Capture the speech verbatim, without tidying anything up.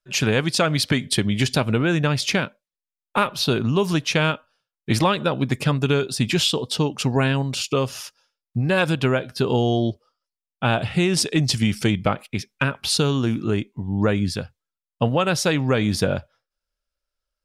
Literally, every time you speak to him, you're just having a really nice chat. Absolutely lovely chat. He's like that with the candidates. He just sort of talks around stuff, never direct at all. Uh, his interview feedback is absolutely razor. And when I say razor,